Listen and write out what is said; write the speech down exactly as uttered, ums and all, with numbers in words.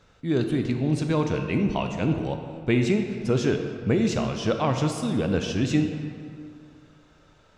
粤最低工资标准领跑全国，北京则是每小时二十四元的时薪。